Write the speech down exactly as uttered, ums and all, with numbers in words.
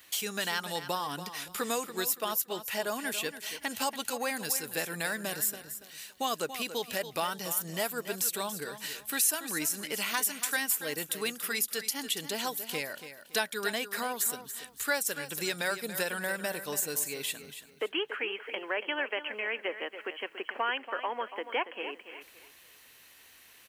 human-animal bond, promote responsible pet ownership, and public awareness of veterinary medicine. While the people-pet bond has never been stronger, for some reason it hasn't translated to increased attention to health care. Doctor Renee Carlson, president of the American Veterinary Medical Association. The decrease in regular veterinary visits, which have declined for almost a decade,